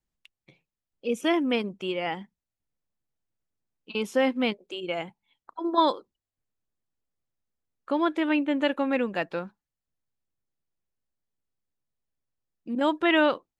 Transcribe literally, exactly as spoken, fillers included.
Eso es mentira. Eso es mentira. ¿Cómo, cómo te va a intentar comer un gato? No, pero